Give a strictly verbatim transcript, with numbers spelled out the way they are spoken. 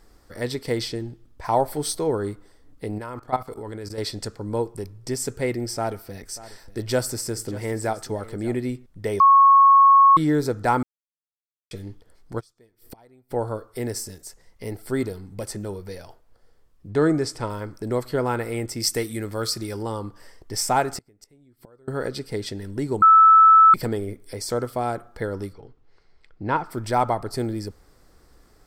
for education, powerful story, and nonprofit organization to promote the dissipating side effects the justice system hands out to our community daily. Years of domination were spent fighting for her innocence and freedom, but to no avail. During this time, the North Carolina A and T State University alum decided to continue furthering her education in legal, becoming a certified paralegal, not for job opportunities